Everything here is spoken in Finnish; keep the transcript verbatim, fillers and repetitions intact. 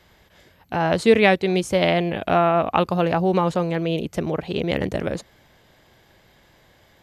syrjäytymiseen, alkoholi- ja huumausongelmiin, itsemurhiin, mielenterveys.